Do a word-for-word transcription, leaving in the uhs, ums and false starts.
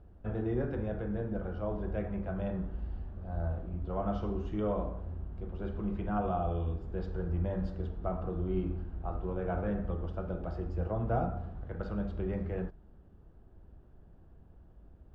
De Lleida tenia pendent de resoldre tècnicament eh, i trobar una solució que posés punt i final als desprendiments que es van produir al turó de Gardeny pel costat del passeig de Ronda. Aquest va ser un expedient que